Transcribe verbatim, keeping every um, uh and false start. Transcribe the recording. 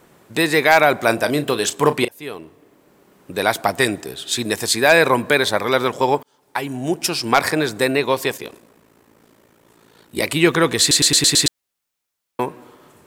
de llegar al planteamiento de expropiación de las patentes, sin necesidad de romper esas reglas del juego, hay muchos márgenes de negociación. Y aquí yo creo que sí, sí, sí, sí, sí.